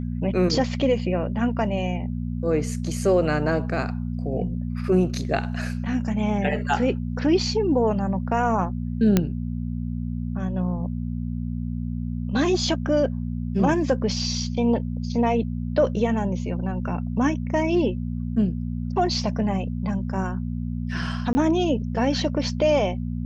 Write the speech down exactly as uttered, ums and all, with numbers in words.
めっちゃ好きですよ。なんかね、すごい好きそうな、なんか、こう、雰囲気が。なんかね、食い、食いしん坊なのか、うん。あの、毎食満足し、しないと嫌なんですよ。なんか、毎回、うん。損したくない。なんか、たまに外食して、